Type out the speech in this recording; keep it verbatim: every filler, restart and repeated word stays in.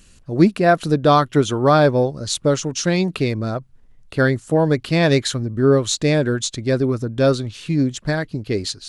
A week after the doctor's arrival, a special train came up, carrying four mechanics from the Bureau of Standards together with a dozen huge packing cases.